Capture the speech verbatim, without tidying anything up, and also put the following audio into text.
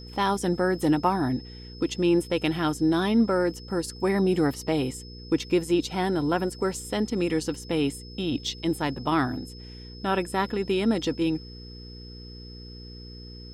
thousand birds in a barn, which means they can house nine birds per square meter of space, which gives each hen eleven square centimeters of space each inside the barns. Not exactly the image of being